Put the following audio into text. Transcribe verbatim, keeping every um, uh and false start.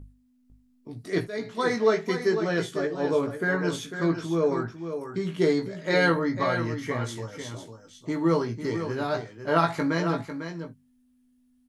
If they played like they did last night, although in fairness to Coach Willard, he gave everybody a chance last night. He really did, and I and I commend him.